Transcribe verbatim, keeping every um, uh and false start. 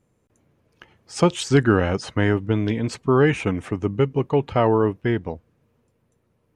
Such ziggurats may have been the inspiration for the Biblical Tower of Babel.